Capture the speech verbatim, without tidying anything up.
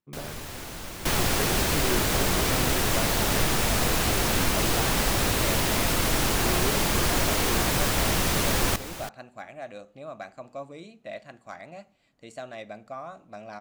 That và thanh khoản ra được. Nếu mà bạn không có ví để thanh khoản á, thì sau này bạn có bạn làm